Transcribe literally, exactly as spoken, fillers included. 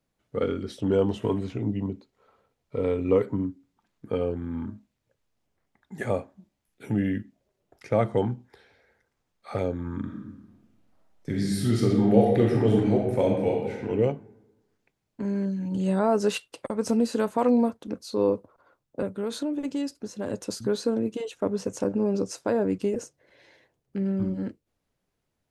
Weil desto mehr muss man sich irgendwie mit äh, Leuten ähm, ja, irgendwie klarkommen. Ähm, Wie siehst du das? Also man braucht, glaube ich, immer so einen Hauptverantwortlichen, oder? Mm, Ja, also ich habe jetzt noch nicht so die Erfahrung gemacht mit so äh, größeren W Gs, bis in einer etwas größeren W G. Ich war bis jetzt halt nur in so Zweier-W Gs. Mm,